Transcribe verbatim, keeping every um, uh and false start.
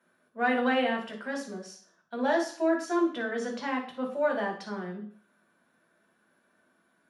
right away after Christmas, unless Fort Sumter is attacked before that time.